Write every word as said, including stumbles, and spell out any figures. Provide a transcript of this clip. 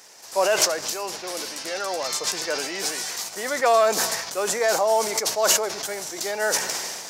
Oh, that's right, Jill's doing the beginner one, so she's got it easy. Keep it going. Those of you at home, you can fluctuate between beginner